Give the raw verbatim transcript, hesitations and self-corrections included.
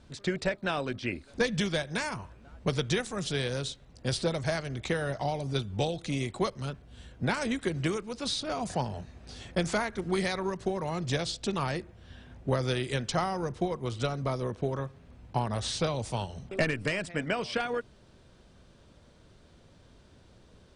to technology. They do that now, but the difference is, instead of having to carry all of this bulky equipment, now you can do it with a cell phone. In fact, we had a report on just tonight where the entire report was done by the reporter on a cell phone. An advancement. Mel Schauer.